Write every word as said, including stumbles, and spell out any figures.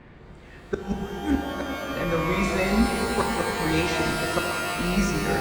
And the reason for creation is easier